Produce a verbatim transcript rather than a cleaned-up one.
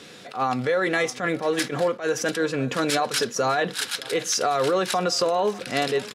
Um, very nice turning puzzle. You can hold it by the centers and turn the opposite side. It's uh, really fun to solve, and it